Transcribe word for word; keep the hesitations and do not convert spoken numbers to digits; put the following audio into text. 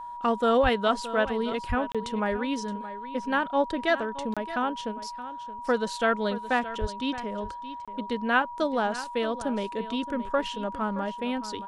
although I thus although readily I thus accounted readily to my reason, to my reason, if not altogether if not to, my conscience, to my conscience, for the startling for the fact startling just detailed, fact just detailed, it did not the less fail to make a deep impression upon my fancy.